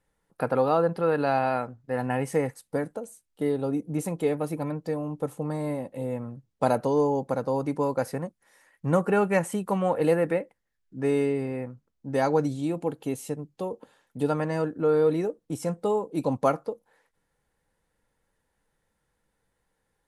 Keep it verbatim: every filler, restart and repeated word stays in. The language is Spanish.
catalogado dentro de la, de las narices expertas, que lo di- dicen que es básicamente un perfume em, para todo, para todo tipo de ocasiones. No creo que así como el E D P de, de Agua di Gio, porque siento, yo también he ol- lo he olido y siento y comparto.